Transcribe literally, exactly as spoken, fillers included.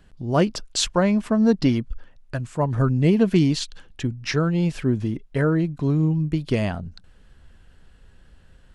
light sprang from the deep, and from her native east to journey through the airy gloom began.